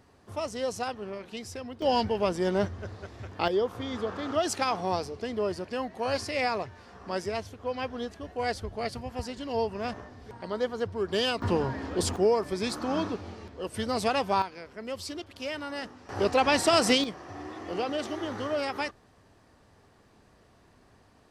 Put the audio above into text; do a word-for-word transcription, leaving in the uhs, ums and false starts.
Fazer, sabe? Quem ser muito homem pra fazer, né? Aí eu fiz, eu tenho dois carros rosa, eu tenho dois, eu tenho um Corsa e ela. Mas essa ficou mais bonita que o Corsa, que o Corsa eu vou fazer de novo, né? Eu mandei fazer por dentro, os coros, fazer isso tudo. Eu fiz nas horas vagas, a minha oficina é pequena, né? Eu trabalho sozinho, eu já mexo com pintura, já faz